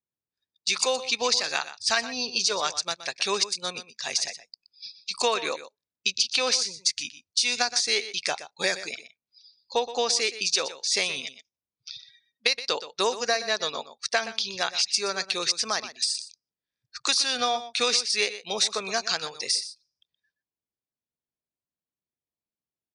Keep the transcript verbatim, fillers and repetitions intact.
受講希望者がさんにん以上集まった教室のみに開催。受講料、いち教室につき中学生以下ごひゃくえん、高校生以上せんえん。別途道具代などの負担金が必要な教室もあります。複数の教室へ申し込みが可能です。